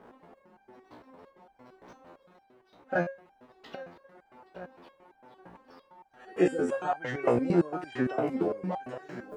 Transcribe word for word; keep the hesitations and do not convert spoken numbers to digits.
Ist es habe ich wieder nie wirklich Gedanken darüber gemacht.